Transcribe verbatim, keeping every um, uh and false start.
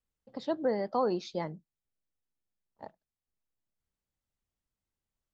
كشاب طايش يعني.